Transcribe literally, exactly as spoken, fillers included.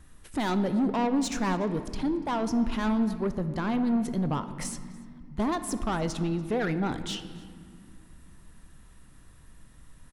found that you always traveled with ten thousand pounds worth of diamonds in a box. That surprised me very much.